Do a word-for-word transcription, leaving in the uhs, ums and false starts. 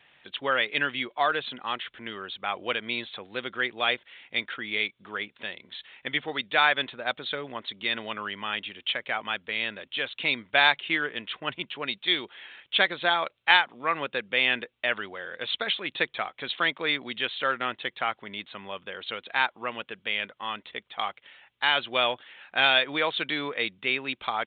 It's where I interview artists and entrepreneurs about what it means to live a great life and create great things. And before we dive into the episode, once again, I want to remind you to check out my band that just came back here in twenty twenty-two. Check us out at Run With It Band everywhere, especially TikTok, because frankly, we just started on TikTok. We need some love there. So it's at Run With It Band on TikTok as well. Uh, we also do a daily podcast